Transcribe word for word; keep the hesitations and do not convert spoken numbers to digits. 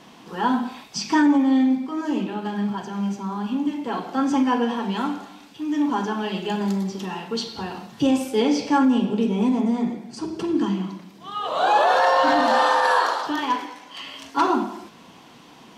치카은우는 꿈을 이뤄가는 과정에서 힘들 때 어떤 생각을 하며 힘든 과정을 이겨냈는지를 알고 싶어요. 피에스 치카언니, 우리 내년에는 소풍 가요. 좋아요. 어.